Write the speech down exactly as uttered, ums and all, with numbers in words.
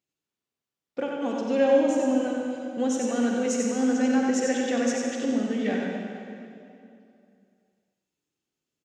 Pronto, dura uma semana uma semana, duas semanas, aí na terceira a gente já vai se acostumando já.